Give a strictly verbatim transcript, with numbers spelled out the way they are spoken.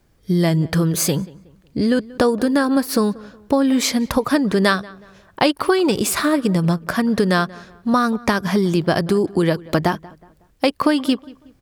ꯂꯟ-ꯊꯨꯝꯁꯤꯡ ꯂꯨꯠ ꯇꯧꯗꯨꯅ ꯑꯃꯁꯨꯡ ꯄꯣꯂ꯭ꯌꯨꯁꯟ ꯊꯣꯛꯍꯟꯗꯨꯅ ꯑꯩꯈꯣꯏꯅ ꯏꯁꯥꯒꯤꯗꯃꯛ ꯈꯟꯗꯨꯅ ꯃꯥꯡ ꯇꯥꯛꯍꯜꯂꯤꯕ ꯑꯗꯨ ꯎꯔꯛꯄꯗ ꯑꯩꯈꯣꯏꯒꯤ